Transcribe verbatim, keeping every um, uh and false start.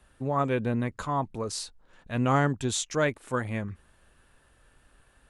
wanted an accomplice, an arm to strike for him.